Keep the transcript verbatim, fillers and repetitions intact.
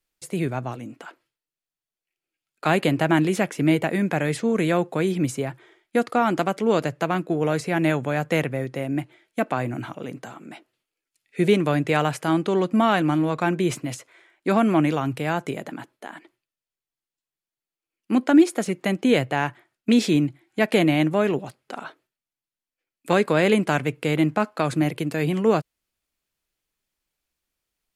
hyvä valinta. Kaiken tämän lisäksi meitä ympäröi suuri joukko ihmisiä, jotka antavat luotettavan kuuloisia neuvoja terveyteemme ja painonhallintaamme. Hyvinvointialasta on tullut maailmanluokan bisnes, johon moni lankeaa tietämättään. Mutta mistä sitten tietää, mihin ja keneen voi luottaa? Voiko elintarvikkeiden pakkausmerkintöihin luottaa?